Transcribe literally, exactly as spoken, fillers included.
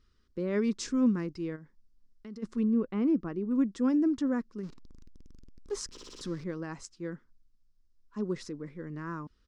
Very true, my dear. And if we knew anybody, we would join them directly. The Skeets were here last year. I wish they were here now.